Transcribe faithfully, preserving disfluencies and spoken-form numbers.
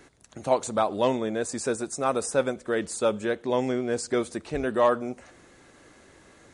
and talks about loneliness. He says it's not a seventh grade subject. Loneliness goes to kindergarten.